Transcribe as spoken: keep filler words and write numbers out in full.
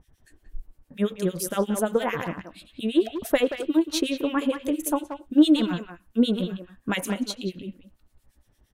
Meu Deus, da luz adorável. E foi aí que mantive uma retenção mínima, mínima, mas mantive.